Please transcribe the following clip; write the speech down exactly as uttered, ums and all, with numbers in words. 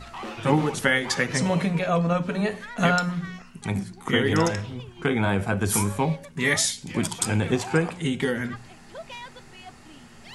Oh, it's very exciting. Someone can get on with opening it. Yep. Um, and Craig, and I, Craig and I have had this one before. Yes. Which, and it is Craig? Eager and...